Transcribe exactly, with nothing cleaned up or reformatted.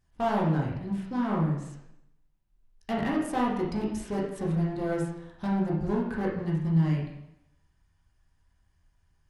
firelight and flowers. And outside the deep slits of windows hung the blue curtain of the night.